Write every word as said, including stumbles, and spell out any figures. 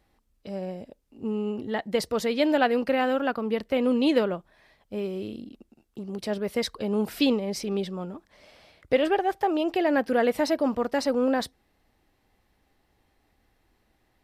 eh, la, desposeyéndola de un creador, la convierte en un ídolo eh, y, y muchas veces en un fin en sí mismo, ¿no? Pero es verdad también que la naturaleza se comporta según unas